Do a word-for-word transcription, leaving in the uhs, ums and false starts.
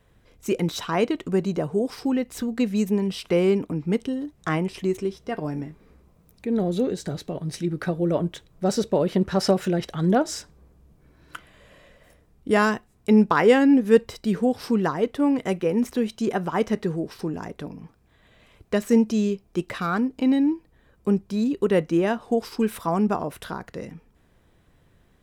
Sie entscheidet über die der Hochschule zugewiesenen Stellen und Mittel, einschließlich der Räume. Genau so ist das bei uns, liebe Carola. Und was ist bei euch in Passau vielleicht anders? Ja, in Bayern wird die Hochschulleitung ergänzt durch die erweiterte Hochschulleitung. Das sind die DekanInnen und die oder der Hochschulfrauenbeauftragte.